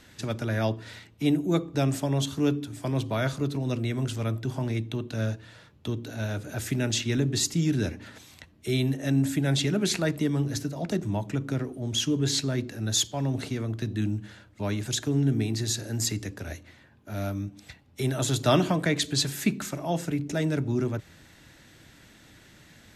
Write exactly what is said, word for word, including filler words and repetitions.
wat hulle help, en ook dan van ons groot, van ons baie groter ondernemings wat dan toegang het tot 'n tot 'n finansiële bestuurder. En in finansiële besluitneming is dit altyd makliker om so besluit in 'n spanomgewing te doen waar jy verskillende mense se insette kry. Um, en as ons dan gaan kyk spesifiek, veral vir die kleiner boere wat